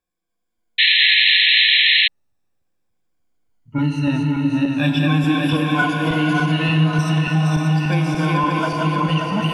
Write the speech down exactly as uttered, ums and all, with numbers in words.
Pois é, pois é. Aqui, mas eu